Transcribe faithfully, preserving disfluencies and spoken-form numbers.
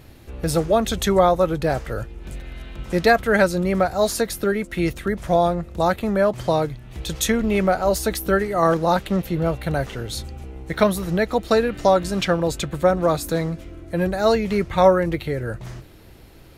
is a one to two outlet adapter. The adapter has a NEMA L six thirty P three-prong locking male plug to two NEMA L six thirty R locking female connectors. It comes with nickel-plated plugs and terminals to prevent rusting, and an L E D power indicator.